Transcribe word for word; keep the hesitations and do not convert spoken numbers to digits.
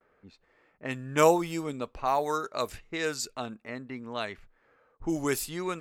and know you in the power of his unending life, who with you in